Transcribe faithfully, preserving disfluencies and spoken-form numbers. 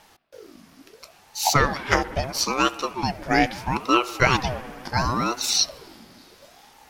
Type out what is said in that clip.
Some have been selectively bred for their fighting prowess.